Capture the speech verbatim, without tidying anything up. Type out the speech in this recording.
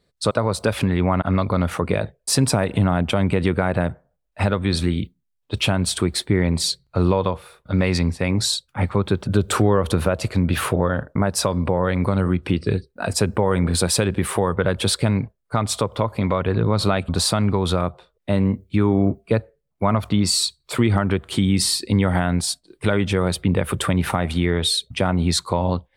So that was definitely one I'm not going to forget. Since I, you know, I joined Get Your Guide, I had obviously the chance to experience a lot of amazing things. I quoted the tour of the Vatican before. It might sound boring, I'm going to repeat it. I said boring because I said it before, but I just can, can't stop talking about it. It was like the sun goes up and you get one of these three hundred keys in your hands. Clary Joe has been there for twenty-five years. Gianni is called.